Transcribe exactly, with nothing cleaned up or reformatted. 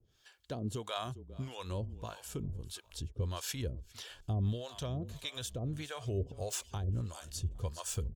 Dann sogar nur noch bei fünfundsiebzig Komma vier. Am Montag ging es dann wieder hoch auf einundneunzig Komma fünf.